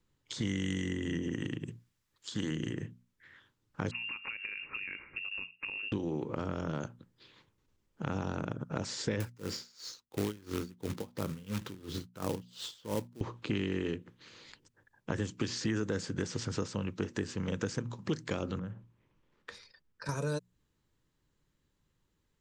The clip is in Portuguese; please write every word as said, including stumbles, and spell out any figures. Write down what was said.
que, que a, a, a certas coisas e comportamentos e tal, só porque a gente precisa dessa, dessa sensação de pertencimento, é sempre complicado, né? Cara,